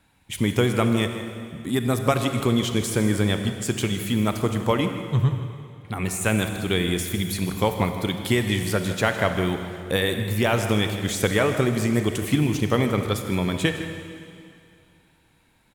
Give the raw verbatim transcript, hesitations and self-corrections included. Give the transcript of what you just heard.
I to jest dla mnie jedna z bardziej ikonicznych scen jedzenia pizzy, czyli film Nadchodzi Poli. Mhm. Mamy scenę, w której jest Philip Seymour Hoffman, który kiedyś za dzieciaka był e, gwiazdą jakiegoś serialu telewizyjnego czy filmu, już nie pamiętam teraz w tym momencie.